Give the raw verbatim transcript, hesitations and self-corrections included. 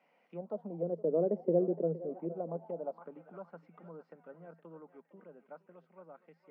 Cientos millones de dólares será el de transmitir la magia de las películas, así como desentrañar todo lo que ocurre detrás de los rodajes.